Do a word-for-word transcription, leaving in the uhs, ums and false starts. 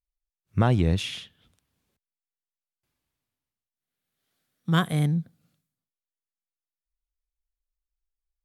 מה יש? מה אין?